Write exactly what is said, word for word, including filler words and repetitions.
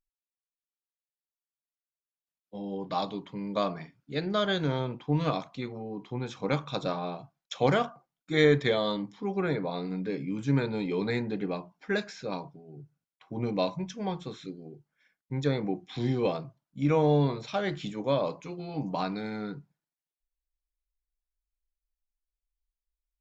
어, 나도 동감해. 옛날에는 돈을 아끼고 돈을 절약하자. 절약에 대한 프로그램이 많았는데 요즘에는 연예인들이 막 플렉스하고 돈을 막 흥청망청 쓰고 굉장히 뭐 부유한 이런 사회 기조가 조금 많은